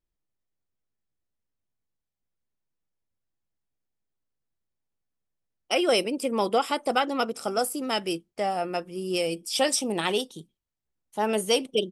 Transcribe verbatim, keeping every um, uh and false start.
ايوه يا بنتي، الموضوع حتى بعد ما بتخلصي ما بت ما بيتشالش من عليكي. فاهمه ازاي؟